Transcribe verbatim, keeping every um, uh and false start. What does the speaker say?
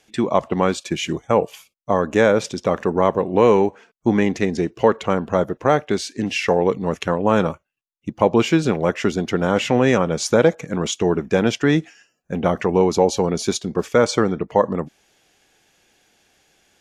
to optimize tissue health. Our guest is Doctor Robert Lowe, who maintains a part-time private practice in Charlotte, North Carolina. He publishes and lectures internationally on aesthetic and restorative dentistry, and Doctor Lowe is also an assistant professor in the Department of